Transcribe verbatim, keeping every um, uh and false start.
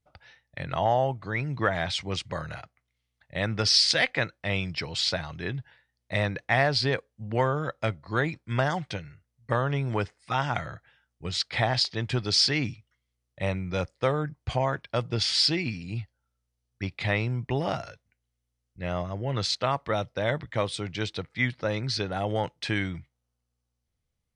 and all green grass was burnt up. And the second angel sounded, and as it were a great mountain burning with fire was cast into the sea, and the third part of the sea became blood. Now, I want to stop right there because there are just a few things that I want to